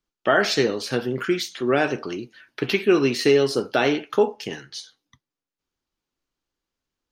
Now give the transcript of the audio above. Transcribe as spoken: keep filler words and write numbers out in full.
Bar sales have increased dramatically, particularly sales of Diet Coke cans.